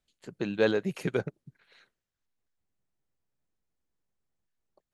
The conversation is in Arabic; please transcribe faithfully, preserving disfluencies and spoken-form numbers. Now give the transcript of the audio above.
بالبلدي كده.